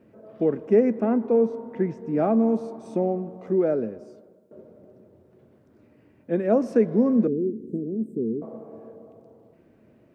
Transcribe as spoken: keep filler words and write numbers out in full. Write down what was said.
¿Por qué tantos cristianos son crueles? En el segundo